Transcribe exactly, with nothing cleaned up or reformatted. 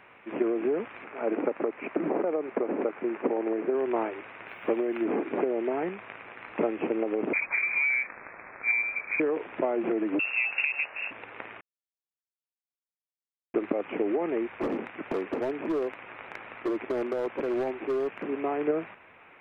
zero zero, I just approach two seven plus circling for runway zero nine. Runway zero nine, tension level zero five zero degrees. Temperature one eight point one zero. Looking about one zero two niner.